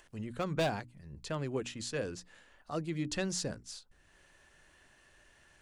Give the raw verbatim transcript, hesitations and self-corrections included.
When you come back and tell me what she says, I'll give you ten cents.